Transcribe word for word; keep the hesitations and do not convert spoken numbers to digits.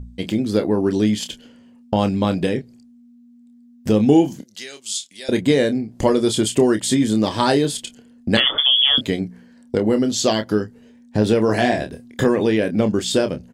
rankings that were released on Monday. The move gives, yet again, part of this historic season, the highest national ranking that women's soccer has ever had, currently at number seven.